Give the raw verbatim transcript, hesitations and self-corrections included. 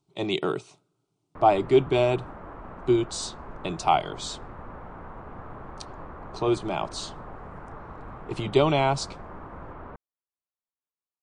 and the earth. Buy a good bed, boots, and tires. Closed mouths. If you don't ask,